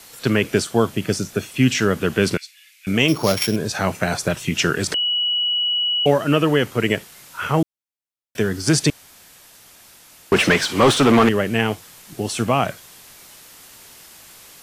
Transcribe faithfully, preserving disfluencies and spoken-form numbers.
to make this work because it's the future of their business. The main question is how fast that future is. Or another way of putting it, how their existing, which makes most of the money right now, will survive.